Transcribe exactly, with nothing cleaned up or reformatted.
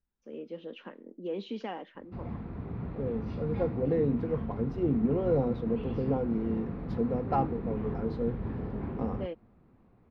所以就是传延续下来传统。对，但是在国内这个环境、舆论啊什么都会让你承担大部分的男生啊。对。